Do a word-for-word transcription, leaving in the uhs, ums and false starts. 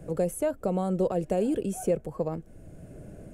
В гостях команду «Альтаир» из Серпухова.